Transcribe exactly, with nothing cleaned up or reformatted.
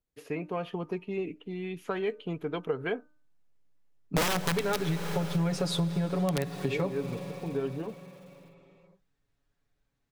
Então acho que eu vou ter que, que sair aqui, entendeu? Pra ver? Não, combinado, a gente continua esse assunto em outro momento, fechou? Beleza, fica com Deus, viu?